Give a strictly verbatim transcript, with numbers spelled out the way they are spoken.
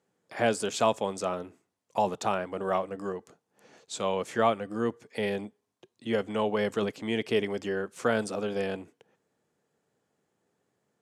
has their cell phones on all the time when we're out in a group. So if you're out in a group and you have no way of really communicating with your friends other than